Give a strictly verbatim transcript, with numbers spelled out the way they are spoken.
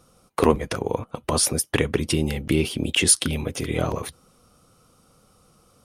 Кроме того, опасность приобретения биохимических материалов